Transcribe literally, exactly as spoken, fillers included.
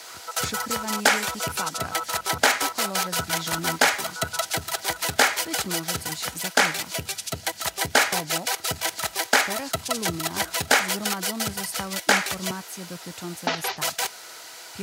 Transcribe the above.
Przykrywa niewielki kwadrat o kolorze zbliżonym do tła. Być może coś zakrywa. Obok, w czterech kolumnach zgromadzone zostały informacje dotyczące wystawy.